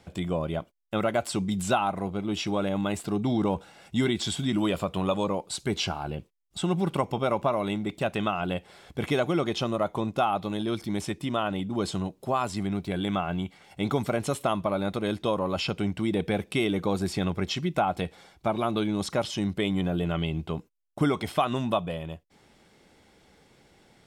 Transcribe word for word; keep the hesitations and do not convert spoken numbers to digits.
Trigoria. È un ragazzo bizzarro, per lui ci vuole un maestro duro. Juric su di lui ha fatto un lavoro speciale. Sono purtroppo però parole invecchiate male, perché da quello che ci hanno raccontato nelle ultime settimane i due sono quasi venuti alle mani e in conferenza stampa l'allenatore del Toro ha lasciato intuire perché le cose siano precipitate, parlando di uno scarso impegno in allenamento. Quello che fa non va bene.